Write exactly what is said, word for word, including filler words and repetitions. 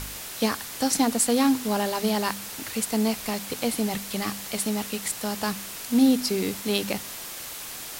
Ja tosiaan tässä Young-puolella vielä Kristin Neff käytti esimerkkinä esimerkiksi tuota Me Too-liikettä.